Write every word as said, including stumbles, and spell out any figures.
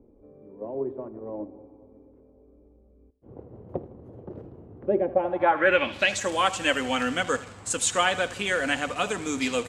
You were always on your own. I think I finally got rid of them. Thanks for watching, everyone. Remember, subscribe up here, and I have other movie locations.